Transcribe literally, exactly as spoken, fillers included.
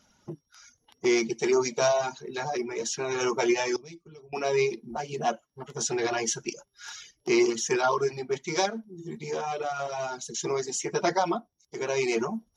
eh, que estaría ubicada en las inmediaciones de la localidad de Domingo, en la comuna de Vallenar, una plantación de ganado iniciativa. Eh, se da orden de investigar, dirigida a la sección novecientos siete Atacama, de Carabineros,